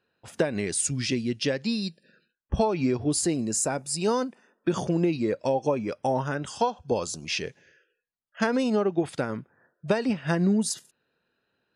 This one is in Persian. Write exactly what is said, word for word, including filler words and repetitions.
یافتن سوژه جدید، پای حسین سبزیان به خونه آقای آهنخواه باز میشه. همه اینا رو گفتم ولی هنوز